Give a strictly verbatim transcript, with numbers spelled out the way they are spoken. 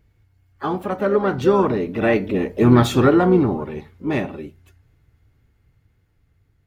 Ha un fratello maggiore, Greg, e una sorella minore, Merritt.